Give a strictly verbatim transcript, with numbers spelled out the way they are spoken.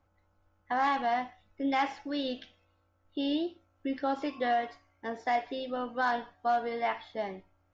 However, the next week, he reconsidered and said he would run for re-election.